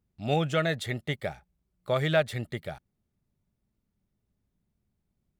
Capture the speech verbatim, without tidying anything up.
ମୁଁ ଜଣେ ଝୀଂଟିକା, କହିଲା ଝୀଂଟିକା ।